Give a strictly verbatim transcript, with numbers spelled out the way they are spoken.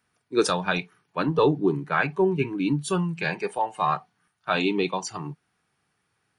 呢個就係搵到緩解供應鏈樽頸嘅方法。喺美國尋